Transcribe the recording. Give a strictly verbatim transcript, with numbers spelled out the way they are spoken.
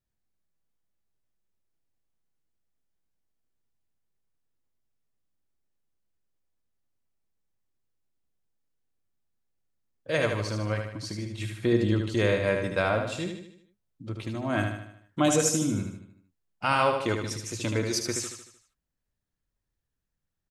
É, você não vai conseguir diferir o que é realidade do que não é. Mas assim. Ah, ok, eu pensei que você tinha medo específico.